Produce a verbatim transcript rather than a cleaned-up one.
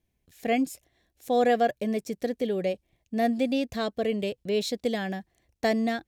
friends Forever എന്ന ചിത്രത്തിലൂടെ നന്ദിനി ഥാപ്പറിന്റെ വേഷത്തിലാണ് തന്ന